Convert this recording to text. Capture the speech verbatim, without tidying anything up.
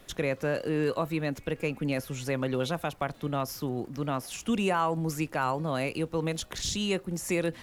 discreta. Uh, obviamente, para quem conhece o José Malhoa, já faz parte do nosso, do nosso historial musical, não é? Eu, pelo menos, cresci a conhecer